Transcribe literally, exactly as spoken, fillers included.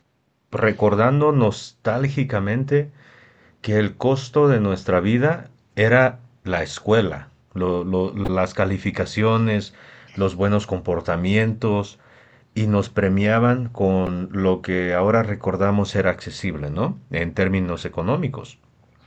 recordando nostálgicamente que el costo de nuestra vida era la escuela, lo- lo- las calificaciones, los buenos comportamientos, y nos premiaban con lo que ahora recordamos era accesible, ¿no? En términos económicos.